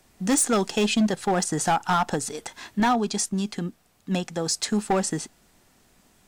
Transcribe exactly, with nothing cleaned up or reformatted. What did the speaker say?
This location, the forces are opposite. Now we just need to make those two forces